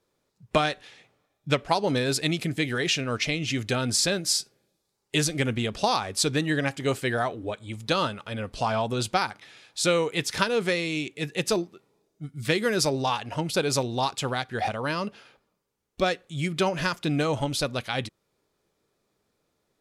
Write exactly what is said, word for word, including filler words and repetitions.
But the problem is any configuration or change you've done since isn't going to be applied. So then you're going to have to go figure out what you've done and apply all those back. So it's kind of a, it, it's a, Vagrant is a lot and Homestead is a lot to wrap your head around, but you don't have to know Homestead like I do.